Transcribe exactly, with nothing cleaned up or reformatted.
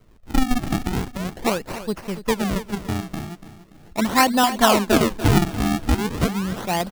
report, which was given this evening, and had not gone but as suddenly said,